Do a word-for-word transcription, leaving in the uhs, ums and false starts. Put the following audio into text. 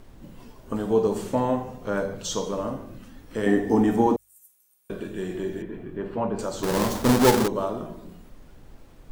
au niveau du fonds euh, souverain et au niveau des de, de, de, de fonds des assurances, au niveau global,